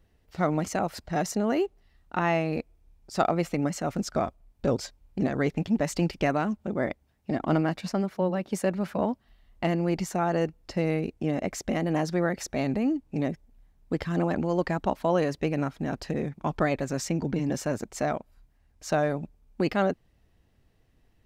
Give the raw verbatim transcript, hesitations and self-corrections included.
For myself personally, I, so obviously myself and Scott built, you know, Rethink Investing together. We were, you know, on a mattress on the floor, like you said before, and we decided to, you know, expand. And as we were expanding, you know, we kind of went, well, look, our portfolio is big enough now to operate as a single business as itself. So we kind of